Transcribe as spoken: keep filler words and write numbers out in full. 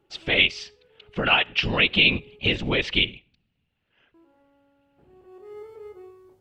his face for not drinking his whiskey.